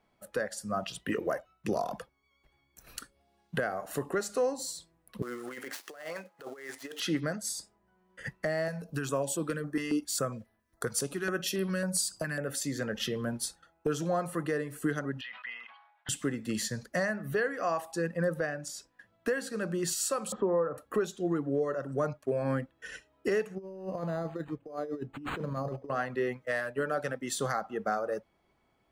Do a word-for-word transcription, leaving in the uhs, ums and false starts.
text and not just be a white blob. Now, for crystals, we've, we've explained the ways, the achievements, and there's also going to be some consecutive achievements and end of season achievements. There's one for getting three hundred G P, which is pretty decent, and very often in events, there's going to be some sort of crystal reward at one point. It will, on average, require a decent amount of grinding, and you're not going to be so happy about it.